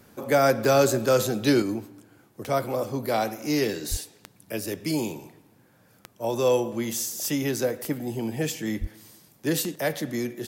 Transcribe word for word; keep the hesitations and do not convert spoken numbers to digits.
What God does and doesn't do, we're talking about who God is as a being. Although we see his activity in human history, this attribute is